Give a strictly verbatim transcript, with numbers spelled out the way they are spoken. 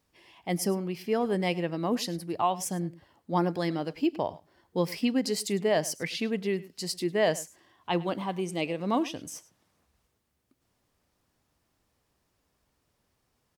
And so when we feel the negative emotions, we all of a sudden want to blame other people. Well, if he would just do this, or she would do just do this, I wouldn't have these negative emotions.